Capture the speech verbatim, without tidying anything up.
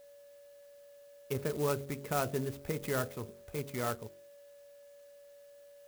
if it was because in this patriarchal patriarchal